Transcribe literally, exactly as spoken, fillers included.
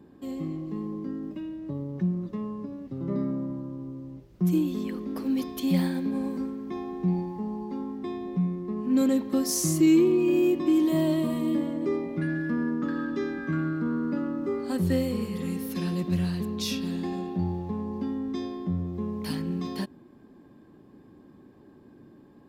Dio, come ti amo, non è possibile avere fra le braccia tanta